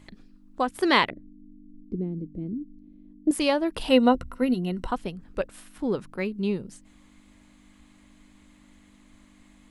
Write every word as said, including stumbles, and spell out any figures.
What's the matter?" demanded Ben, as the other came up grinning and puffing, but full of great news.